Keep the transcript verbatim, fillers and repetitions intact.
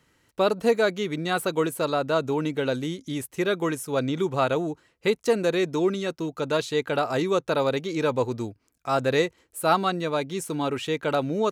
ಸ್ಪರ್ಧೆಗಾಗಿ ವಿನ್ಯಾಸಗೊಳಿಸಲಾದ ದೋಣಿಗಳಲ್ಲಿ ಈ ಸ್ಥಿರಗೊಳಿಸುವ ನಿಲುಭಾರವು ಹೆಚ್ಚೆಂದರೆ ದೋಣಿಯ ತೂಕದ ಶೇಕಡ ಐವತ್ತರವರೆಗೆ ಇರಬಹುದು, ಆದರೆ ಸಾಮಾನ್ಯವಾಗಿ ಸುಮಾರು ಶೇಕಡ ಮೂವತ್ತು.